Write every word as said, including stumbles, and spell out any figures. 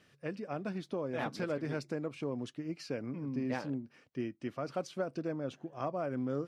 Alle de andre historier, jeg ja, fortæller i det her stand-up show, er måske ikke sande. Mm, det, er ja. sådan, det, det er faktisk ret svært, det der med at skulle arbejde med